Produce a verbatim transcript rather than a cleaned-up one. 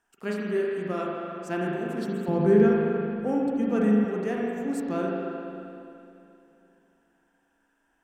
Sprechen wir über seine beruflichen Vorbilder und über den modernen Fußball,